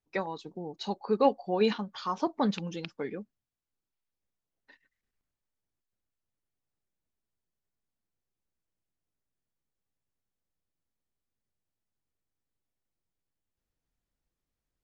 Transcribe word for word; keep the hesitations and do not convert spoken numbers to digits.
웃겨가지고 저 그거 거의 한 다섯 번 정주행했걸요?